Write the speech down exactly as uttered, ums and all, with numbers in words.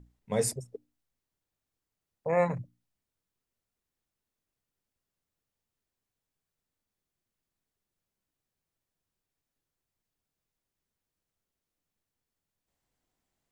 Mas se você- é,